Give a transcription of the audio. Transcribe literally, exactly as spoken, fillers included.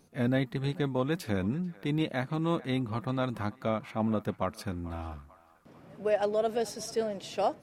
এনআইটিভিকে বলেছেন তিনি এখনো এই ঘটনার ধাক্কা সামলাতে পারছেন না। Where a lot of us are still in shock.